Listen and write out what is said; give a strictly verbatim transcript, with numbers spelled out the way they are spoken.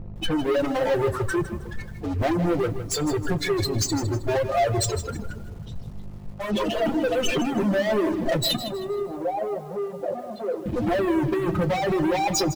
Turn the animal over for treatment. In one moment, some of the pictures we see before the eye is different. The Mary being provided lots of